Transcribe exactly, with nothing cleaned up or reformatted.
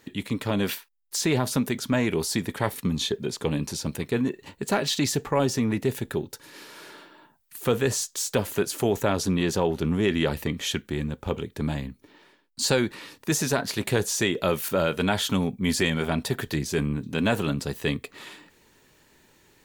you can kind of see how something's made or see the craftsmanship that's gone into something. And it, it's actually surprisingly difficult for this stuff that's four thousand years old and really, I think, should be in the public domain. So this is actually courtesy of uh, the National Museum of Antiquities in the Netherlands, I think.